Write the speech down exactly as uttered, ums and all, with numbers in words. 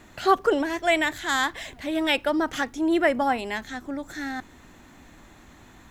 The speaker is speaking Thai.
ขอบคุณมากเลยนะคะถ้ายังไงก็มาพักที่นี่บ่อยๆนะคะคุณลูกค้า